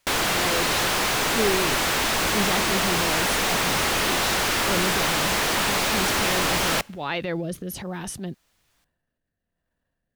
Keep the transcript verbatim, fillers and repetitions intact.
who is acting her voice at this speech in the beginning, transparent about why there was this harassment.